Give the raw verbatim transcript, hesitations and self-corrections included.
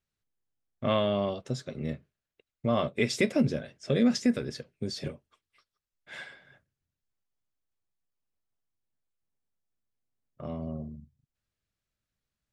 ああ、確かにね。まあ、え、してたんじゃない？それはしてたでしょ、むしろ。ああ、